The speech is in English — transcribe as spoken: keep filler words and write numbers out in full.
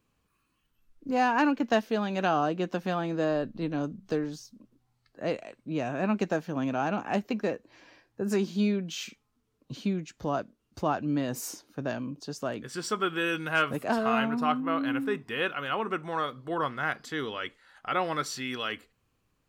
Yeah, I don't get that feeling at all. I get the feeling that, you know, there's, I, yeah, I don't get that feeling at all. I don't, I think that that's a huge, huge plot, plot miss for them. It's just like, it's just something they didn't have like, time um, to talk about. And if they did, I mean, I would have been more bored on that too. Like, I don't want to see like